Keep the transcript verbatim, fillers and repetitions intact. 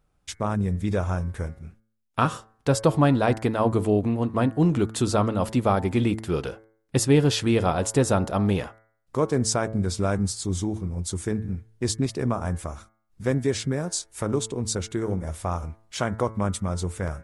Spanien wiederheilen könnten. Ach, dass doch mein Leid genau gewogen und mein Unglück zusammen auf die Waage gelegt würde. Es wäre schwerer als der Sand am Meer. Gott in Zeiten des Leidens zu suchen und zu finden, ist nicht immer einfach. Wenn wir Schmerz, Verlust und Zerstörung erfahren, scheint Gott manchmal so fern.